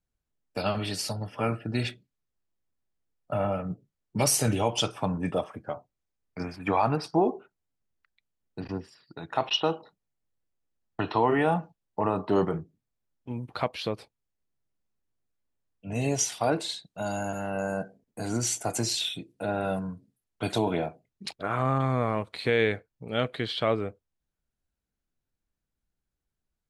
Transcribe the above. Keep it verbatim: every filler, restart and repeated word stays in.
Dann habe ich jetzt noch eine Frage für dich. Ähm, was ist denn die Hauptstadt von Südafrika? Ist es Johannesburg? Ist es äh, Kapstadt, Pretoria oder Durban? Hm, Kapstadt. Nee, ist falsch. Äh, es ist tatsächlich ähm, Pretoria. Ah, okay. Ja, okay, schade.